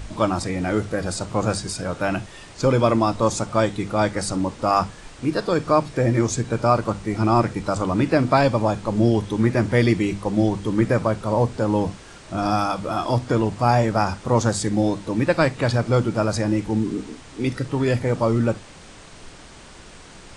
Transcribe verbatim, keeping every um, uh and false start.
mukana siinä yhteisessä prosessissa, joten se oli varmaan tuossa kaikki kaikessa, mutta mitä toi kapteenius sitten tarkoitti ihan arkitasolla? Miten päivä vaikka muuttui, miten peliviikko muuttui, miten vaikka ottelu, ää, ottelupäivä, prosessi muuttui? Mitä kaikkea sieltä löytyi tällaisia, niin kuin, mitkä tuli ehkä jopa yllättäen?